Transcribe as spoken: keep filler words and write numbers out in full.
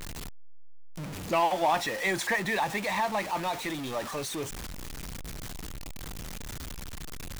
Don't watch it. It was crazy, dude. I think it had like, I'm not kidding you, like close to a